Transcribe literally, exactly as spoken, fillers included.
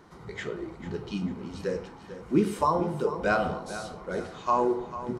Actually, the key is that we found the balance, right? How